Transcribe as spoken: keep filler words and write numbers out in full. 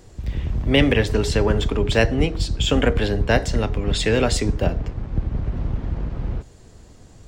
Membres dels següents grups ètnics són representats en la població de la ciutat.